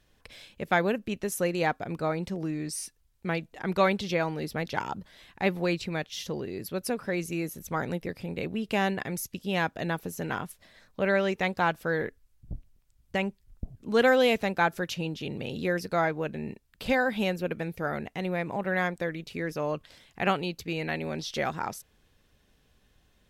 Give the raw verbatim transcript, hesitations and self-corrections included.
If I would have beat this lady up, I'm going to lose my, I'm going to jail and lose my job. I have way too much to lose. What's so crazy is it's Martin Luther King Day weekend. I'm speaking up. Enough is enough. Literally, thank God for, thank, literally, I thank God for changing me. Years ago, I wouldn't care. Hands would have been thrown. Anyway, I'm older now. I'm thirty-two years old. I don't need to be in anyone's jailhouse.